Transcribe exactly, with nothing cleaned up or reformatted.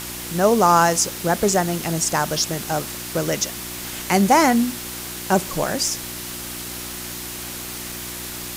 no laws representing an establishment of religion. And then, of course,